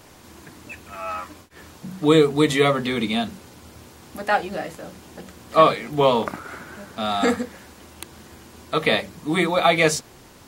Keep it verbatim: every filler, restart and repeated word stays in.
Um, would, would you ever do it again? Without you guys, though. Oh, well, uh, okay. We, we, I guess